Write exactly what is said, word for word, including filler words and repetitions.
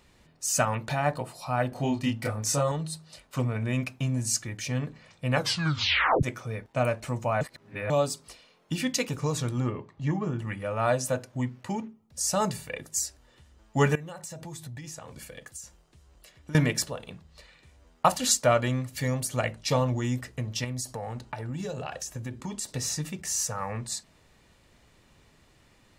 sound pack of high quality gun sounds from the link in the description, and actually the clip that I provide, because if you take a closer look, you will realize that we put sound effects where they're not supposed to be sound effects. Let me explain. After studying films like John Wick and James Bond, I realized that they put specific sounds